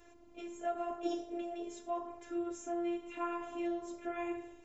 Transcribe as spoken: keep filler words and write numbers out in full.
It's about eight minutes walk to Seletar Hills Drive.